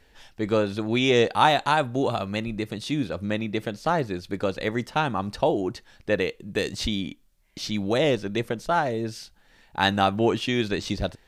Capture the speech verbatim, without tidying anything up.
Because we, I, I've bought her many different shoes of many different sizes, because every time I'm told that it that she she wears a different size, and I bought shoes that she's had to,